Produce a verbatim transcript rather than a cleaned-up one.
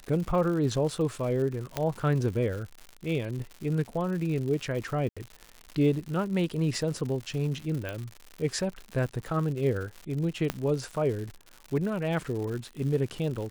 Gunpowder is also fired in all kinds of air, and, in the quantity in which I tried it, did not make any sensible change in them, except that the common air, in which it was fired, would not afterwards admit a candle